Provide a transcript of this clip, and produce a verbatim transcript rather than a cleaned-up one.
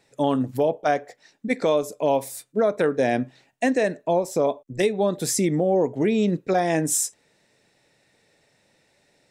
on Vopak because of Rotterdam. And then also they want to see more green plants.